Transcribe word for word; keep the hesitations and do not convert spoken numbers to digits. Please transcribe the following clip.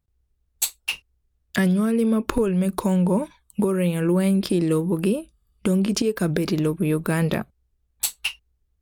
Anywali mapol me Congo guringo lweny ki i lobogi dong gitye ka bedo i lobo Uganda.